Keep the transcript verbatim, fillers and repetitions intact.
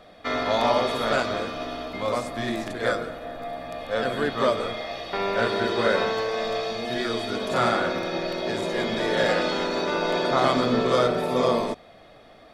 All family must be together. Every brother, everywhere, feels that time is in the air. Common blood flows.